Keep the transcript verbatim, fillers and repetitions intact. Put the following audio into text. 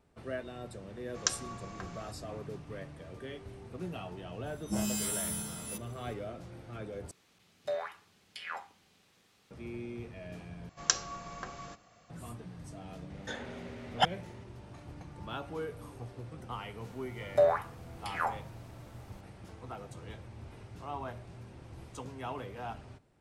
bread 啦，仲有呢一個鮮種麵包 sourdough bread 嘅 ，OK。咁啲牛油咧都放得幾靚，咁樣揩咗揩咗啲誒 condiments 啊咁樣 ，OK。同埋一杯好大個杯嘅咖啡，好大個嘴啊！好啦，喂，仲有嚟㗎。